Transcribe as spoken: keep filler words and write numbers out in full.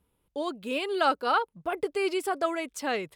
ओ गेन लऽ कऽ बड्ड तेजीसँ दौड़ैत छथि!